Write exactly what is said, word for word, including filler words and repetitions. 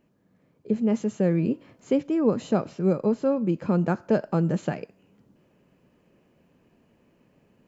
if necessary safety workshops will also be conducted on the site